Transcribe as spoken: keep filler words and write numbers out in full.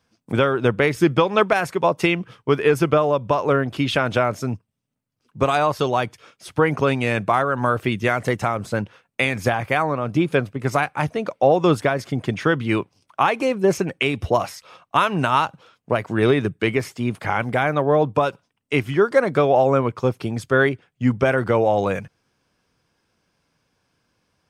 They're they're basically building their basketball team with Isabella Butler and Keyshawn Johnson. But I also liked sprinkling in Byron Murphy, Deontay Thompson, and Zach Allen on defense because I, I think all those guys can contribute. I gave this an A plus. I'm not like really the biggest Steve Keim guy in the world, but if you're going to go all in with Cliff Kingsbury, you better go all in.